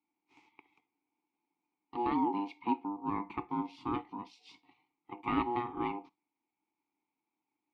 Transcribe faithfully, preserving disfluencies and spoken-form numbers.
All these people were kept as cyclists, and they were